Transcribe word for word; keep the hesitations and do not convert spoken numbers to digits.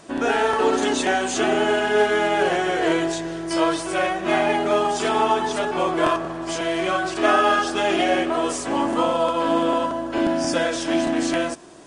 by uczyć się żyć, coś cennego wziąć od Boga, przyjąć każde Jego słowo. Zeszliśmy się